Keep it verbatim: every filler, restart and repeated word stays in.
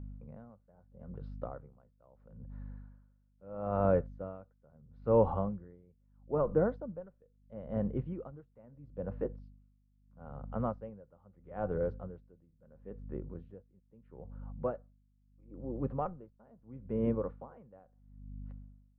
you know, fasting. I'm just starving myself, and uh, it sucks. I'm so hungry. Well, there are some benefits, and if you understand these benefits, uh, I'm not saying that the hunter-gatherers understood these benefits. It was just instinctual. But with modern-day science, we've been able to find that